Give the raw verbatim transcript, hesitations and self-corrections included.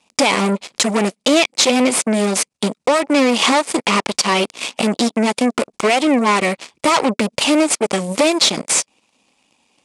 down to one of Aunt Janet's meals in ordinary health and appetite and eat nothing but bread and water, that would be penance with a vengeance.